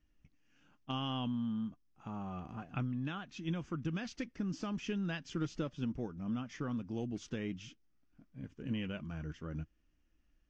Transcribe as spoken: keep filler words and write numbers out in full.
Um, uh, I, I'm not, you know, for domestic consumption, that sort of stuff is important. I'm not sure on the global stage if any of that matters right now.